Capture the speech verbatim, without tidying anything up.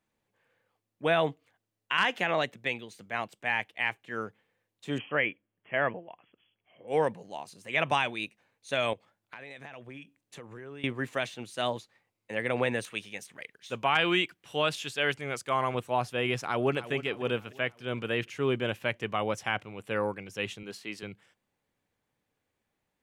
Well, I kind of like the Bengals to bounce back after two straight terrible losses, horrible losses. They got a bye week, so I think they've had a week to really refresh themselves, and they're going to win this week against the Raiders. The bye week plus just everything that's gone on with Las Vegas, I wouldn't I think wouldn't, it would have affected them, but they've truly been affected by what's happened with their organization this season.